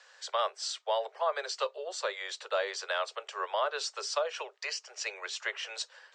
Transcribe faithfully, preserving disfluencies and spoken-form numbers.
months, while the Prime Minister also used today's announcement to remind us the social distancing restrictions